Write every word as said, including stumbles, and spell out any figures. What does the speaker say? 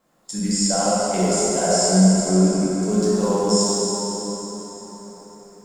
To the south is Asim Fruit Foothills.